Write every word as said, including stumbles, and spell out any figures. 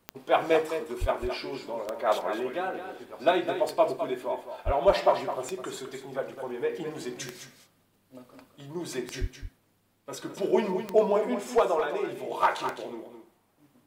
permettre de faire des choses dans un cadre légal, là, il ne dépense pas beaucoup d'efforts. Alors moi, je pars du principe que ce Teknival du premier mai, il nous est dû. Il nous est dû. Parce que pour une, au moins une fois dans l'année, ils vont raquer pour nous.